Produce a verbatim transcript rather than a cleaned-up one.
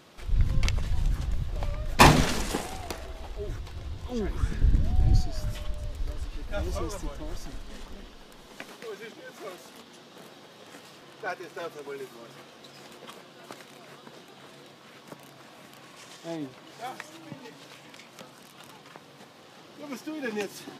Oh, das ist, das ist die Phase. Was ist jetzt los? Nein, das darf ja wohl nicht was. Hey. Ja, ja, was tue ich denn jetzt?